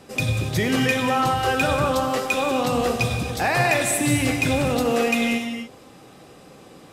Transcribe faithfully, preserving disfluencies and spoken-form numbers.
दिल वालों को ऐसी कोई